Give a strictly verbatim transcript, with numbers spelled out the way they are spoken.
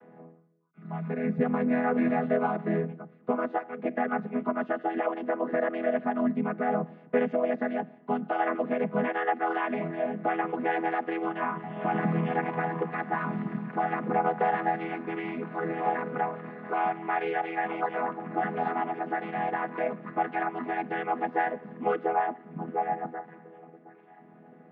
Más herencia mañana viene al debate. Como sacan que tal más que como yo soy la única mujer, a mí me dejan última, claro. Pero yo voy a salir con todas las mujeres, con enanas feudales, con las mujeres de la tribuna, con las señoras que están en tu casa, con las promotoras de D M T V, con las pro, con María Viganillo, con todas vamos a salir adelante, porque las mujeres tenemos que ser mucho más mujeres.